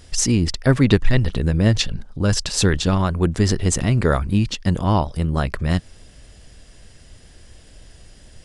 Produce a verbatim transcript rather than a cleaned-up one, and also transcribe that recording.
seized every dependent in the mansion, lest Sir John would visit his anger on each and all in like manner.